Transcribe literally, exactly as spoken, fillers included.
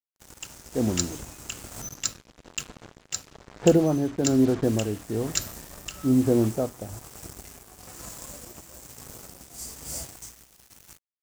때문입니다. 헤르만 헤세는 이렇게 말했지요. 인생은 짧다.